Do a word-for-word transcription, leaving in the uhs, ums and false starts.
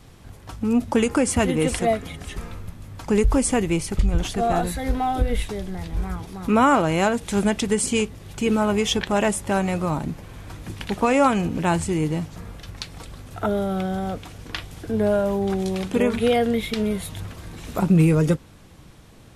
Koliko je sad visok? Koliko je sad visok Miloš Šeparović? Sad je malo više od mene, malo. Malo, malo jel? To znači da si ti malo više porastao nego on. U koji on razred ide? Uh, da, u drugi, ja mislim isto. Pa nije valjda